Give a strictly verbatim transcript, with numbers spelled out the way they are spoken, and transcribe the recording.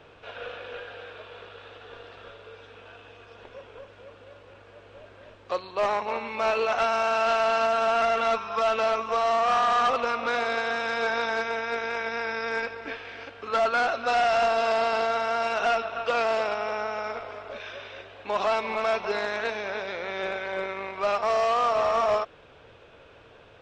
اللهم الآن الظالم ظلم حق محمد